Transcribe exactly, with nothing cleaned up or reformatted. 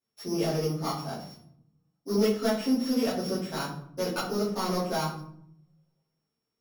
to the editing process. We'll make corrections to the episode track, then upload a final draft